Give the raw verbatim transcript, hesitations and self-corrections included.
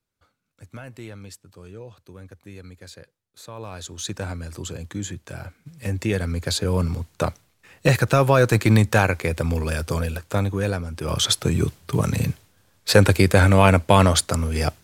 että mä en tiedä, mistä tuo johtuu, enkä tiedä, mikä se salaisuus, sitähän meiltä usein kysytään. En tiedä, mikä se on, mutta ehkä tämä on vaan jotenkin niin tärkeää mulle ja Tonille. Tämä on niin kuin elämäntyöosaston juttua, niin sen takia tähän on aina panostanut ja